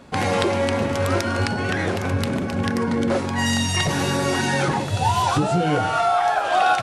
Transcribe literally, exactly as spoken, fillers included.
就是